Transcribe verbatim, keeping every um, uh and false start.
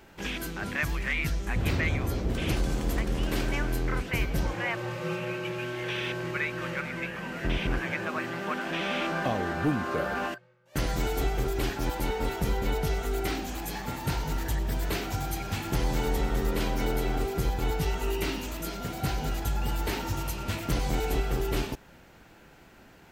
Entreu, Jair. Aquí Peyu. Aquí Neus Rosell. Rebo. Break con Johnny cinco. En aquesta vallfona. El búnquer.